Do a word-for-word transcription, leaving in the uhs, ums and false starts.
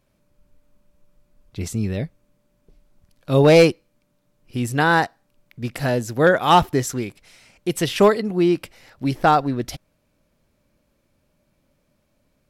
Jason, you there? Oh, wait. He's not, because we're off this week. It's a shortened week. We thought we would take